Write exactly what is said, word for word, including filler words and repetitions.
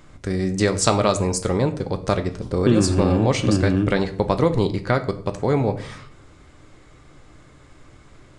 Ты делал самые разные инструменты от таргета до рилсов. Mm-hmm. Можешь рассказать mm-hmm. про них поподробнее и как, вот, по-твоему,